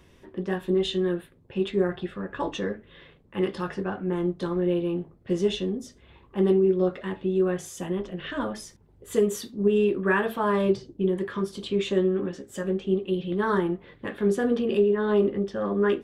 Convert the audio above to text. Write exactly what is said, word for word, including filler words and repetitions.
the definition of patriarchy for a culture, and it talks about men dominating positions. And then we look at the U S Senate and House. Since we ratified, you know, the Constitution, was it seventeen eighty-nine, that from seventeen eighty-nine until